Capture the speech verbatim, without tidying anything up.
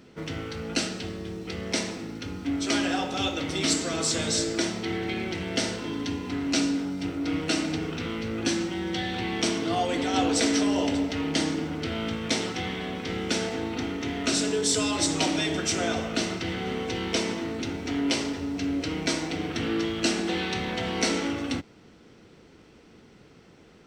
Trying to help out in the peace process. And all we got was a cold. This is a new song, it's called Vapor Trail.